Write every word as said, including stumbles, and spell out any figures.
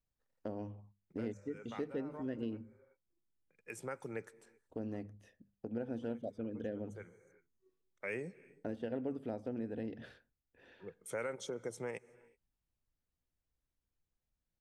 اه، هي بس الشر- الشركة بعدها دي اسمها رحت ايه؟ اسمها كونكت كونكت. خد بالك انا شغال في العاصمة الإدارية انترناشونال برضه. سيرفيس. اي انا شغال برضه في العاصمة الإدارية. فعلا شركه اسمها ايه؟